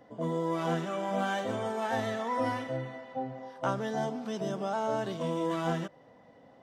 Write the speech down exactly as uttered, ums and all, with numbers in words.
Oh, I, oh, I, oh, I, oh, I. I'm in love with your body.